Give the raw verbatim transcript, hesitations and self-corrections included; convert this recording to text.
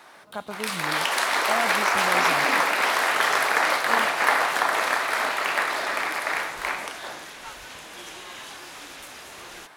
Capa vermelha. Ela disse em voz alta.